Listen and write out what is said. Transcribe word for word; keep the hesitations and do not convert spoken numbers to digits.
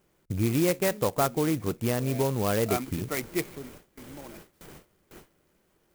গিৰিয়েকে টকা কৰি ঘটি আনিব নোৱাৰে দেখি